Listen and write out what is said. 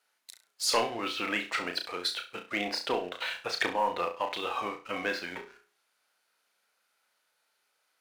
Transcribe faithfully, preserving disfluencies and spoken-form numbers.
Song was relieved from its post, but reinstalled as commander after the Ho-Umezu.